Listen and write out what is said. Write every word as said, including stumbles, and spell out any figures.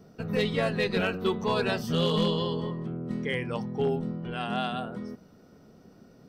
y alegrar tu corazón, que los cumplas